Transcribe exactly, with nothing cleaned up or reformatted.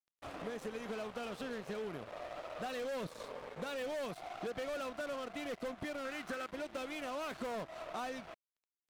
Messi le dijo a Lautaro, soy el seguro. Dale vos, dale vos. Le pegó Lautaro Martínez con pierna derecha, la pelota viene abajo. Al